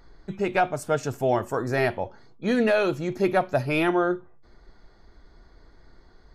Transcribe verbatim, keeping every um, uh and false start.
You pick up a special form. For example, you know if you pick up the hammer